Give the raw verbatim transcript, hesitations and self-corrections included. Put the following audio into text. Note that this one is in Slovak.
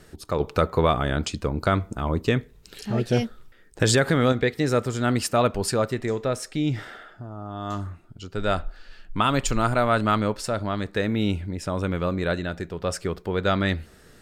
Lucka Luptáková a Janči Tonka. Ahojte. Ahojte. Takže ďakujeme veľmi pekne za to, že nám ich stále posielate tie otázky. A že teda máme čo nahrávať, máme obsah, máme témy. My samozrejme veľmi radi na tieto otázky odpovedáme.